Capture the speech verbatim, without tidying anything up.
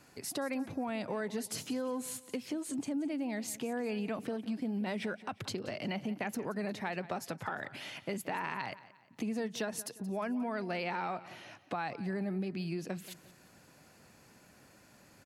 starting point, or it just feels it feels intimidating or scary, and you don't feel like you can measure up to it. And I think that's what we're going to try to bust apart, is that these are just one more layout, but you're going to maybe use a